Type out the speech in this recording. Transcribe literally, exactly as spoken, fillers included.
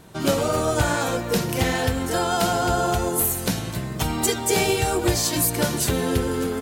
Blow out the candles. Today your wishes come true.